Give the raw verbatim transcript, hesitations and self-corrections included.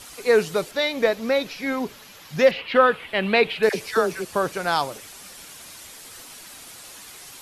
is the thing that makes you this church and makes this church's personality.